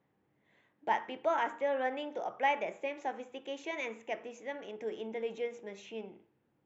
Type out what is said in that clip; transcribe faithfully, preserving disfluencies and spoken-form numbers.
But people are still learning to apply that same sophistication and skepticism into intelligence machine